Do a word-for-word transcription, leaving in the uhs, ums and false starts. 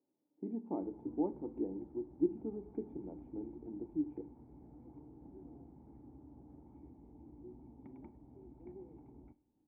He decided to boycott games with digital restriction management in the future.